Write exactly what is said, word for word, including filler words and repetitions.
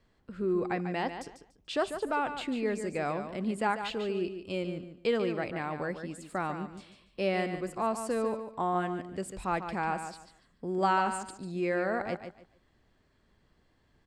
who I met just about two years ago, and he's actually in Italy right now, where he's from, and was also on this podcast last year. I